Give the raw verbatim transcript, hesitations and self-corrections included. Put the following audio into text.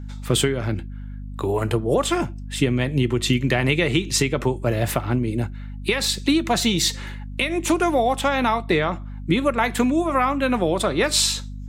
forsøger han. Go underwater, siger manden i butikken, da han ikke er helt sikker på, hvad det er, faren mener. Yes, lige præcis. Into the water and out there. We would like to move around in the water, yes.